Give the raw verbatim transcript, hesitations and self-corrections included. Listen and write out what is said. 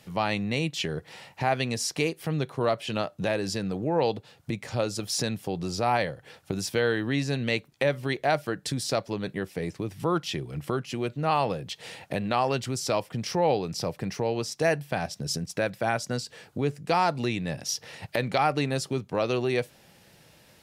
divine nature, having escaped from the corruption that is in the world because of sinful desire. For this very reason, make every effort to supplement your faith with virtue, and virtue with knowledge, and knowledge with self-control, and self-control with steadfastness, and steadfastness with godliness, and godliness with brotherly affection,